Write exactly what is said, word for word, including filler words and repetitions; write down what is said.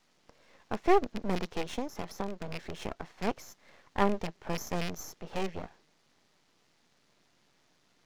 A few medications have some beneficial effects on the person's behavior.